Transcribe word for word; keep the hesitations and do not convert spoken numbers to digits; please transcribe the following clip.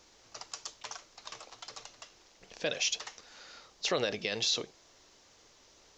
Finished. Let's run that again just so we